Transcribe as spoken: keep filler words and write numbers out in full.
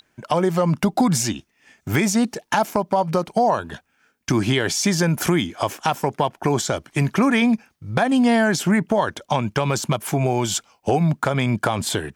Oliver Mtukudzi. Visit afropop dot org to hear Season three of Afropop Close-Up, including Banning Air's report on Thomas Mapfumo's homecoming concert.